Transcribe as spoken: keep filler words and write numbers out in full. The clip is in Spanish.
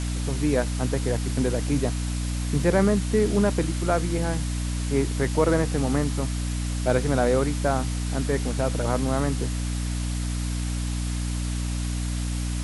estos días, antes que la quiten de taquilla. Sinceramente, una película vieja que recuerdo en este momento, para ver si me la veo ahorita antes de comenzar a trabajar nuevamente.